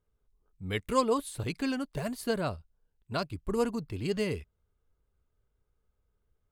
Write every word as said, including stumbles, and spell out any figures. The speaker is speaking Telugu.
మెట్రోలో సైకిళ్లను తేనిస్తారా? నాకిప్పటివరకు తెలియదే.